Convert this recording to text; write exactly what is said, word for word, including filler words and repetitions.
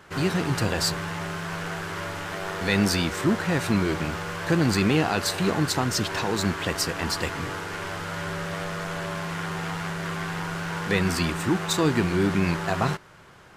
Ihre Interessen. Wenn Sie Flughäfen mögen, können Sie mehr als vierundzwanzigtausend Plätze entdecken. Wenn Sie Flugzeuge mögen, erwarten